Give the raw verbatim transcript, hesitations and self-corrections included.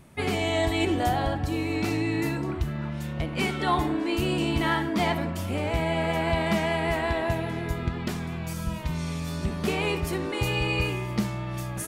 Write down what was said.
really loved you, and it don't mean I never cared. You gave to me